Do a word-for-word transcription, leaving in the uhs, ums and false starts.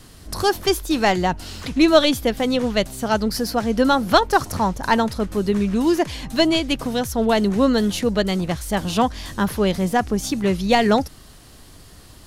Festival. L'humoriste Fanny Rouvette sera donc ce soir et demain vingt heures trente à l'entrepôt de Mulhouse. Venez découvrir son One Woman Show. Bon anniversaire Jean. Info et résa possible via l'entrepôt.